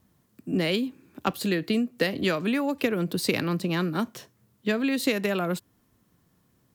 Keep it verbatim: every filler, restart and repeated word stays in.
Nej, absolut inte. Jag vill ju åka runt och se någonting annat. Jag vill ju se delar av